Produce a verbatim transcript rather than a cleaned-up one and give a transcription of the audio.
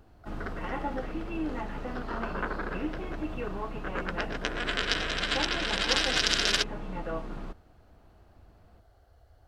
体の不自由な方のために優先席を設けてあります。車内が混雑している時など